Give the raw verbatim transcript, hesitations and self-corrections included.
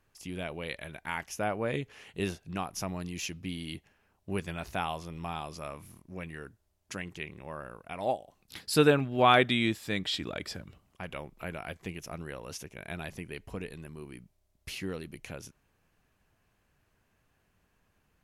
you that way and acts that way is not someone you should be within a thousand miles of when you're drinking or at all. So then why do you think she likes him? I don't, I don't, I think it's unrealistic. And I think they put it in the movie purely because